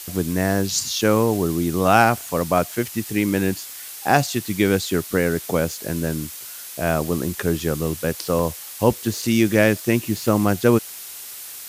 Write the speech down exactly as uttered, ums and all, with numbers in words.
with Naz show where we laugh for about fifty-three minutes, ask you to give us your prayer request, and then uh, we'll encourage you a little bit. So, hope to see you guys. Thank you so much. That was